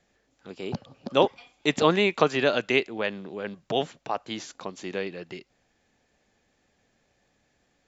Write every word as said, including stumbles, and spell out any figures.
Okay. Nope. It's only considered a date when when both parties consider it a date.